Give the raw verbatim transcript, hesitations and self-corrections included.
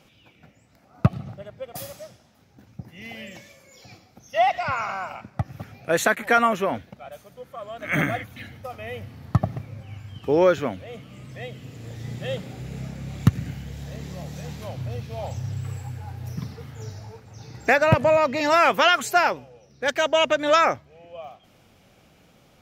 Pega, pega, pega, pega. Isso. Chega! Vai deixar quicar não, João. Cara, é o que eu tô falando, é trabalho físico também. Boa, João. Vem, vem, vem. Vem, João, vem, João, vem, João. Pega a bola alguém lá, vai lá, Gustavo. Pega aquela bola pra mim lá.